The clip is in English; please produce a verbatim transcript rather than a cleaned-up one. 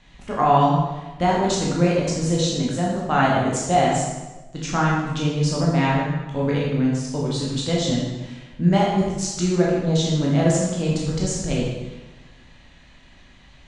After all, that which the great exposition exemplified at its best, the triumph of genius over matter, over ignorance, over superstition, met with its due recognition when Edison came to participate